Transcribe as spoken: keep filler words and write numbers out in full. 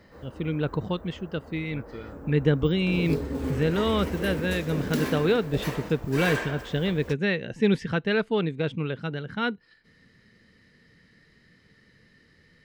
אפילו עם לקוחות משותפים, מדברים, זה לא, אתה יודע, זה גם אחד הטעויות בשיתופי פעולה, יצירת קשרים וכזה, עשינו שיחת טלפון, נפגשנו לאחד על אחד,